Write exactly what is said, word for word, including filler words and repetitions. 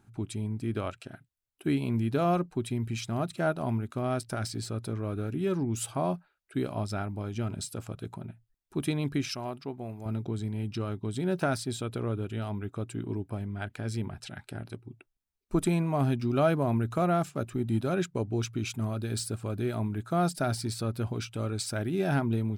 پوتین دیدار کرد. توی این دیدار پوتین پیشنهاد کرد آمریکا از تأسیسات راداری روس‌ها توی آذربایجان استفاده کنه. پوتین این پیشنهاد رو به عنوان گزینه جایگزین تأسیسات راداری آمریکا توی اروپای مرکزی مطرح کرده بود. پوتین ماه جولای به آمریکا رفت و توی دیدارش با بوش پیشنهاد استفاده آمریکا از تأسیسات هشدار سریع حمله